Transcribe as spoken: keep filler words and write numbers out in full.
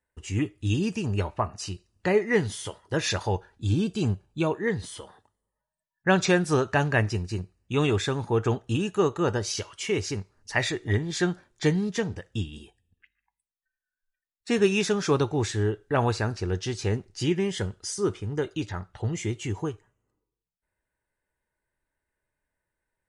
局一定要放弃，该认怂的时候一定要认怂，让圈子干干净净，拥有生活中一个个的小确幸，才是人生真正的意义。这个医生说的故事让我想起了之前吉林省四平的一场同学聚会。